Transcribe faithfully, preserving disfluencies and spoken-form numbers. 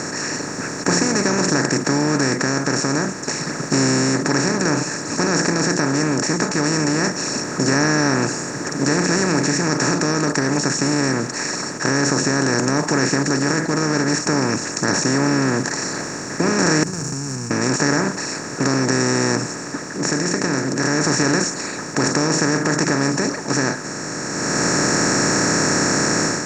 pues sí, digamos, la actitud de cada persona. Y por ejemplo, bueno, es que no sé, también siento que hoy en día ya, ya influye muchísimo todo, todo lo que vemos así en redes sociales, ¿no? Por ejemplo, yo recuerdo haber visto así un, un reel en Instagram donde se dice que en las redes sociales pues todo se ve prácticamente, o sea,